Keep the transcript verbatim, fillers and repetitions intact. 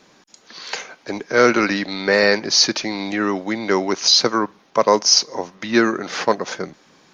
An elderly man is sitting near a window with several bottles of beer in front of him.